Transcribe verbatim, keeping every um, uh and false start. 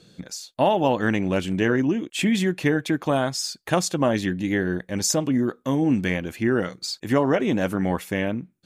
all while earning legendary loot. Choose your character class, customize your gear, and assemble your own band of heroes. If you're already an Evermore fan,